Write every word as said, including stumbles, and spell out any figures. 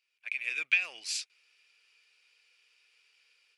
I can hear the bells.